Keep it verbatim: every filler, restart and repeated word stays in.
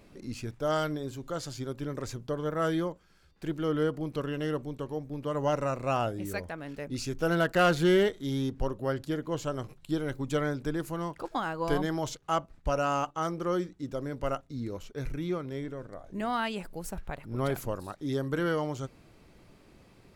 Y si están en sus casas, si no tienen receptor de radio, doble u doble u doble u punto rionegro punto com punto a r barra radio. Exactamente. Y si están en la calle y por cualquier cosa nos quieren escuchar en el teléfono, ¿cómo hago? Tenemos app para Android y también para iOS. Es Río Negro Radio. No hay excusas para escuchar. No hay forma. Y en breve vamos a...